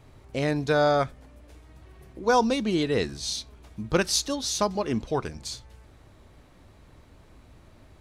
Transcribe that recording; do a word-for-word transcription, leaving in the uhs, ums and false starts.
And, uh... well, maybe it is, but it's still somewhat important.